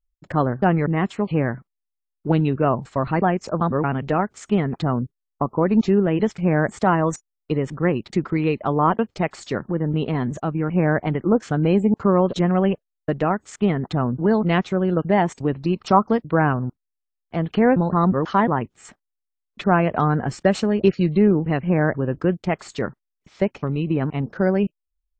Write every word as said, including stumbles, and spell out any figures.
color on your natural hair. When you go for highlights of umber on a dark skin tone, according to latest hairstyles, it is great to create a lot of texture within the ends of your hair and it looks amazing curled. Generally, the dark skin tone will naturally look best with deep chocolate brown and caramel umber highlights. Try it on especially if you do have hair with a good texture, thick or medium and curly.